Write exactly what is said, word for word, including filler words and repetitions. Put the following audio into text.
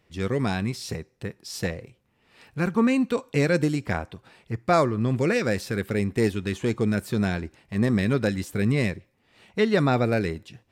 Romani sette sei. L'argomento era delicato e Paolo non voleva essere frainteso dai suoi connazionali e nemmeno dagli stranieri. Egli amava la legge